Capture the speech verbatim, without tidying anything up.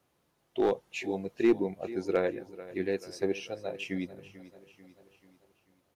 То, чего мы требуем от Израиля, является совершенно очевидным.